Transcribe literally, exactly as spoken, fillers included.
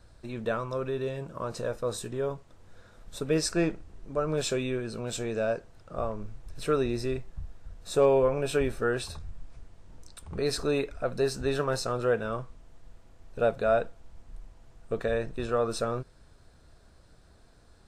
that you've downloaded in onto F L Studio. So basically what I'm going to show you is I'm going to show you that. Um, it's really easy. So I'm going to show you first. Basically, I've, this, these are my sounds right now that I've got. Okay, these are all the sounds.